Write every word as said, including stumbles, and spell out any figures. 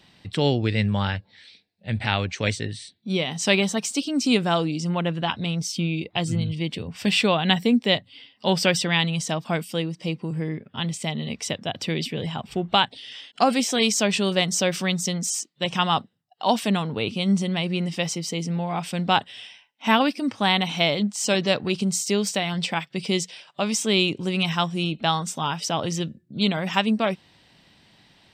It's all within my empowered choices. Yeah. So I guess like sticking to your values and whatever that means to you as an mm. individual, for sure. And I think that also surrounding yourself hopefully with people who understand and accept that too is really helpful. But obviously social events, so for instance, they come up often on weekends and maybe in the festive season more often, but how we can plan ahead so that we can still stay on track, because obviously living a healthy, balanced lifestyle is, a you know, having both.